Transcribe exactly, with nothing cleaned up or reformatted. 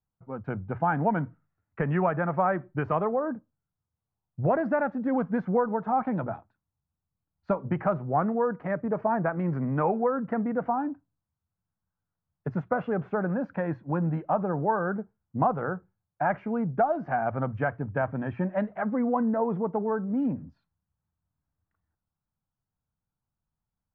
to define woman, can you identify this other word? What does that have to do with this word we're talking about? So because one word can't be defined, that means no word can be defined? It's especially absurd in this case when the other word, mother, actually does have an objective definition and everyone knows what the word means.